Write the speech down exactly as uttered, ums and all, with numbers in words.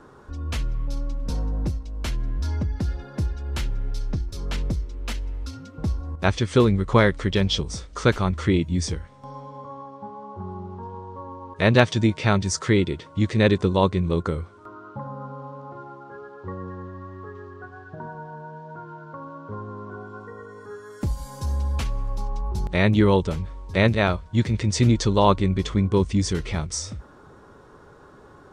After filling required credentials, click on Create User. And after the account is created, you can edit the login logo. And you're all done. And now, you can continue to log in between both user accounts.